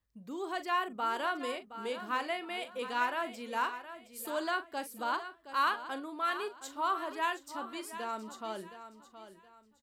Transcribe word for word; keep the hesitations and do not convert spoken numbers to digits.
दू हजार बारह मे मेघालय मे एगारह जिला, सोलह कस्बा आ अनुमानित छओ हजार छब्बीस गाम छल।